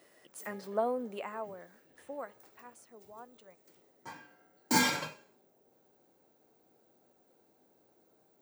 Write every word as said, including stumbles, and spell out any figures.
And lone the hour, forth pass her wandering.